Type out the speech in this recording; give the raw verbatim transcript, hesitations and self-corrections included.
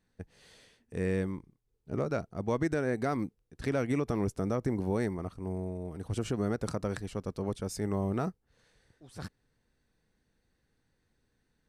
אני לא יודע, אבו עביד גם התחיל להרגיל אותנו לסטנדרטים גבוהים, אנחנו, אני חושב שבאמת אחת הרכישות הטובות שעשינו העונה. הוא שחק...